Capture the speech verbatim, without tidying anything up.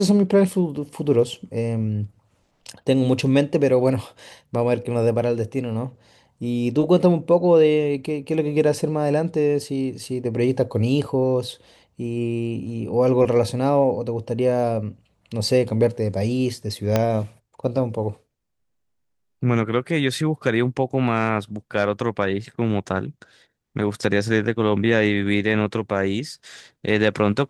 Esos son mis planes fu- futuros. Em, tengo mucho en mente, pero bueno, vamos a ver qué nos depara el destino, ¿no? Y tú cuéntame un poco de qué, qué es lo que quieres hacer más adelante, si, si te proyectas con hijos y, y- o algo relacionado, o te gustaría, no sé, cambiarte de país, de ciudad. Cuéntame un poco. Bueno, creo que yo sí buscaría un poco más buscar otro país como tal. Me gustaría salir de Colombia y vivir en otro país. Eh, de pronto